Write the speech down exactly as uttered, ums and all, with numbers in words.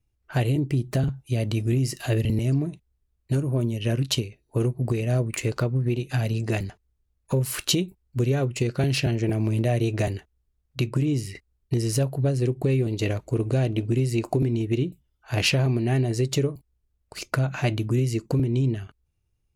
hariho empeta ya digurizi abiri n'emwe n'oruhonyerera rukye orukugwera aha bucweka bubiri ahari igana. Obufuki buri aha bucweka nshanju na mwenda ahari igana. Digurizi niziza kuba zirikweyongyera kuruga aha digurizi ikumi n'ibiri aha shaaha munaana z'ekiro kuhika aha digurizi ikumi n'ina